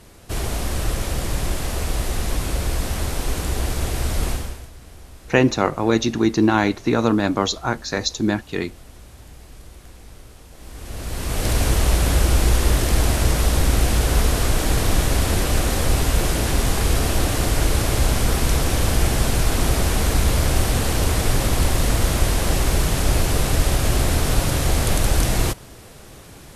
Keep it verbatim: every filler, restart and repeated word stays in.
Prenter allegedly denied the other members access to Mercury.